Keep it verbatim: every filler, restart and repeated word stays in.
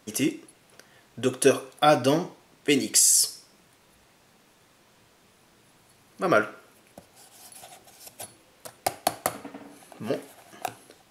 Docteur Adam Penix. Pas mal. Bon.